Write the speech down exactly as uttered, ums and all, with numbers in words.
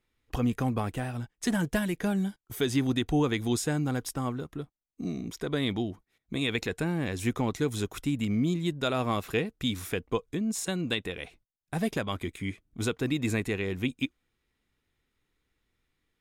Premier compte bancaire, là. Tu sais, dans le temps à l'école, là, vous faisiez vos dépôts avec vos scènes dans la petite enveloppe, là. Hum, c'était bien beau. Mais avec le temps, ce vieux compte-là vous a coûté des milliers de dollars en frais, puis vous ne faites pas une scène d'intérêt. Avec la Banque Q, vous obtenez des intérêts élevés et